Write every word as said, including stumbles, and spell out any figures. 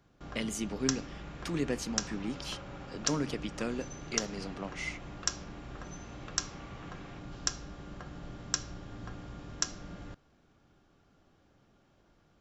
Elles y brûlent tous les bâtiments publics, dont le Capitole et la Maison Blanche.